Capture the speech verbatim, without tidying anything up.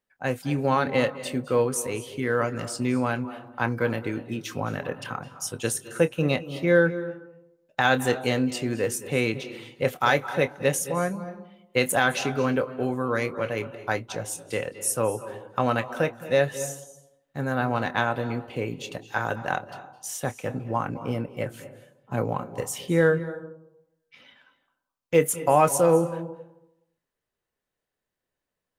If you want it to go, say, here on this new one, I'm going to do each one at a time. So just clicking it here adds it into this page. If I click this one, it's actually going to overwrite what I, I just did. So I want to click this, and then I want to add a new page to add that second one in if I want this here. It's also